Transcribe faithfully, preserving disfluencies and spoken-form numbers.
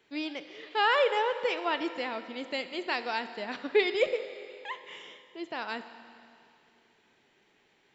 We ne !huh! you never take !wah! this Jie-Hao okay next time next time I go ask Jie-Hao already next time I ask